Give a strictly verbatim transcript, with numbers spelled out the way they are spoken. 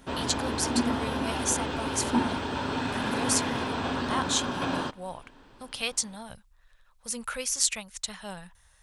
Each glimpse into the room where he sat by his fire, conversing about she knew not what, nor cared to know, was increased the strength to her.